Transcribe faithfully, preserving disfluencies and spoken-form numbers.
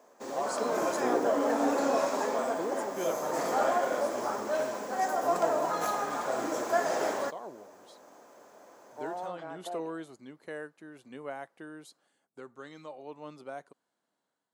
Star Wars. They're oh, telling God, new God. stories with new characters, new actors. They're bringing the old ones back.